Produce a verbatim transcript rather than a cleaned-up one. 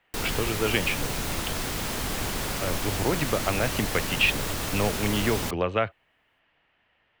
Что же за женщина? Э, Вроде бы она симпатична, но у нее в глазах